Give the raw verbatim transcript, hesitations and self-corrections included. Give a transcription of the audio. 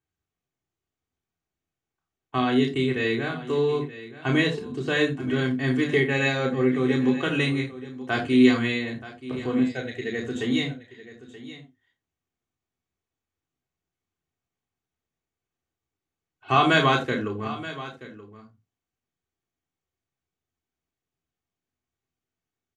हाँ, ये ठीक रहेगा। तो हमें तो शायद जो एम्फी थिएटर है और ऑडिटोरियम बुक कर लेंगे, ताकि हमें परफ़ॉर्मेंस करने की जगह तो चाहिए। हाँ, मैं बात कर लूँगा।